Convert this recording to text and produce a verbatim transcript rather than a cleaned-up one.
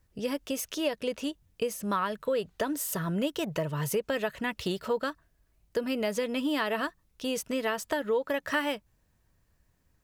यह किसकी अक्ल थी इस माल को एकदम सामने के दरवाजे पर रखना ठीक होगा? तुम्हें नज़र नहीं आ रहा कि इसने रास्ता रोक रखा है?